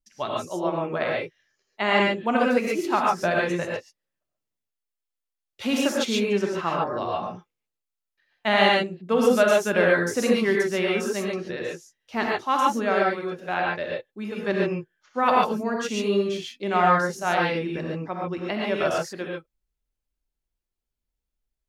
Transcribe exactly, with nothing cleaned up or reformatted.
ones along the way. And one of the things he talks about is that pace of change is a power law. And those of us that are sitting here today listening to this can't possibly argue with the fact that we have been fraught with more change in our society than probably any of us could have